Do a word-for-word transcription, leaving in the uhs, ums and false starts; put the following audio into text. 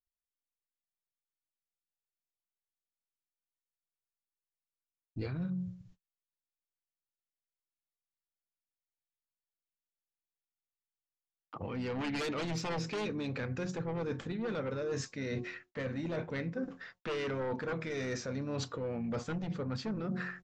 Ya. Oye, muy bien. Oye, ¿sabes qué? Me encantó este juego de trivia. La verdad es que perdí la cuenta, pero creo que salimos con bastante información, ¿no?